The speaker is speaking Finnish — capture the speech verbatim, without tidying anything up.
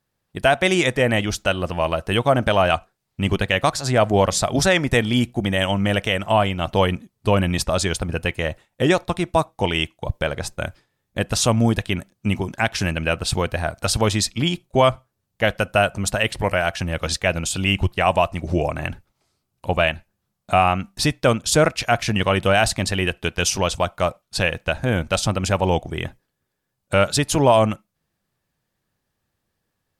Ja tämä peli etenee just tällä tavalla, että jokainen pelaaja niin kuin tekee kaksi asiaa vuorossa. Useimmiten liikkuminen on melkein aina toin, toinen niistä asioista, mitä tekee. Ei ole toki pakko liikkua pelkästään. Että tässä on muitakin niin kuin actioneita, mitä tässä voi tehdä. Tässä voi siis liikkua, käyttää tämmöistä explore-actionia, joka siis käytännössä liikut ja avaat niin kuin huoneen, oveen. Ähm, sitten on search action, joka oli tuo äsken selitetty, että jos sulla olisi vaikka se, että tässä on tämmöisiä valokuvia. Äh, sitten sulla on